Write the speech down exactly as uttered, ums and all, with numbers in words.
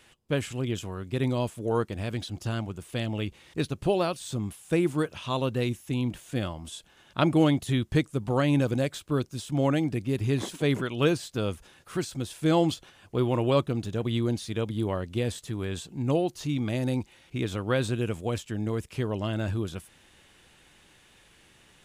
especially as we're getting off work and having some time with the family, is to pull out some favorite holiday-themed films. I'm going to pick the brain of an expert this morning to get his favorite list of Christmas films. We want to welcome to W N C W our guest, who is Noel T. Manning. He is a resident of Western North Carolina who is a